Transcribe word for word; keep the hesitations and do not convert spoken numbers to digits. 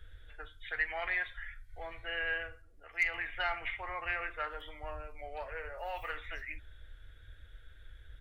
estas cerimónias, onde realizamos, foram realizadas uma, uma, obras